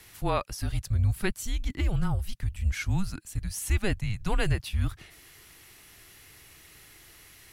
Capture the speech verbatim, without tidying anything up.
Parfois, ce rythme nous fatigue et on a envie que d'une chose, c'est de s'évader dans la nature